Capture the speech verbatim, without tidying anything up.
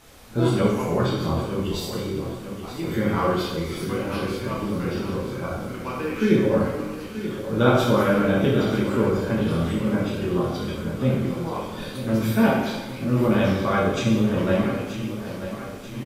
There's no force, it's not no just like if you're in outer space, you're going to have to pretty horrible. That's why I mean I think it's pretty cool with pendulums, you can actually do lots of different things. And in fact, remember when I implied the changing the language?